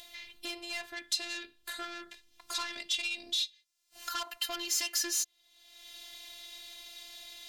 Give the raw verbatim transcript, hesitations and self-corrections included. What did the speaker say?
in the effort to curb climate change. COP twenty-six is